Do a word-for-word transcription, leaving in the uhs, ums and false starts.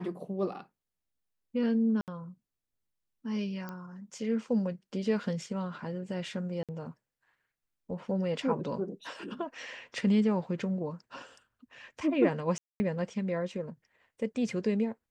就哭了。天哪，哎呀，其实父母的确很希望孩子在身边的，我父母也差不多，成天叫我回中国，太远了，我远到天边去了，在地球对面。